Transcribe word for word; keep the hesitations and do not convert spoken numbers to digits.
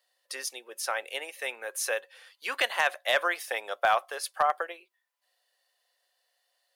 Disney would sign anything that said, you can have everything about this property,